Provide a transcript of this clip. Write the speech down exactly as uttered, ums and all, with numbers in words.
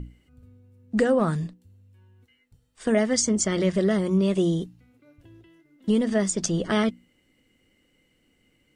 Go on. For ever since I live alone near the university I